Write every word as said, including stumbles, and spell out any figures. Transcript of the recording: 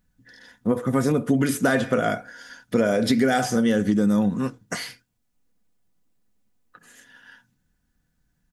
Não vou ficar fazendo publicidade para para de graça na minha vida, não.